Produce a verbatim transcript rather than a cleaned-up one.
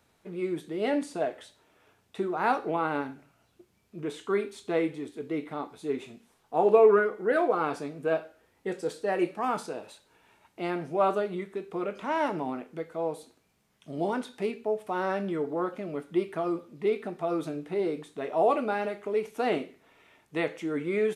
Use the insects to outline discrete stages of decomposition, although re realizing that it's a steady process, and whether you could put a time on it, because once people find you're working with deco decomposing pigs, they automatically think that you're using